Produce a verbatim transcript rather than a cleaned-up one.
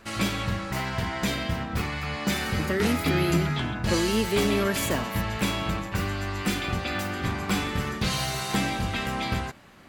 thirty-three, believe in yourself.